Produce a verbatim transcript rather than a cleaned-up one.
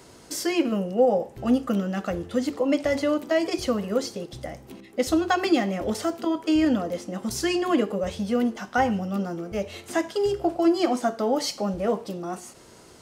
水分をお肉の中に閉じ込めた状態で調理をしていきたい。でそのためにはね、お砂糖っていうのはですね、保水能力が非常に高いものなので、先にここにお砂糖を仕込んでおきます。